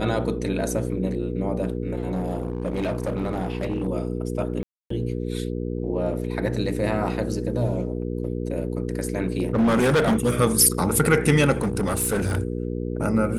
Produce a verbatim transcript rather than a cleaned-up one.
انا كنت للاسف من النوع ده، ان انا بميل اكتر ان انا احل واستخدم دماغي، وفي الحاجات اللي فيها حفظ كده كنت كنت كسلان فيها. لما الرياضة كان فيها حفظ على فكرة، الكيمياء أنا كنت مقفلها. أنا